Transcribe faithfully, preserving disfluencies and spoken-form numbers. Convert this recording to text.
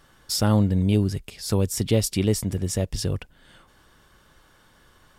sound and music, so I'd suggest you listen to this episode.